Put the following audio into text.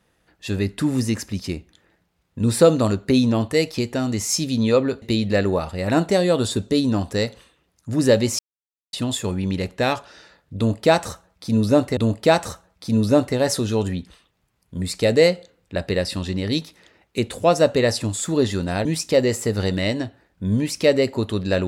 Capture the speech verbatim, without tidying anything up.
Je vais tout vous expliquer. Nous sommes dans le pays nantais qui est un des six vignobles pays de la Loire. Et à l'intérieur de ce pays nantais, vous avez six plantations sur huit mille hectares, dont quatre qui nous, intér- dont quatre qui nous intéressent aujourd'hui. Muscadet, l'appellation générique, et trois appellations sous-régionales, Muscadet Sèvres et Maine, Muscadet Coteaux de la Loire,